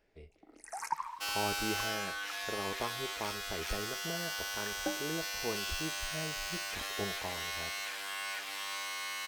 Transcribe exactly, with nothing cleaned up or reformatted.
ข้อที่ห้าเราต้องให้ความใส่ใจมากๆกับการคัดเลือกคนที่ใช่ให้กับองค์กรครับ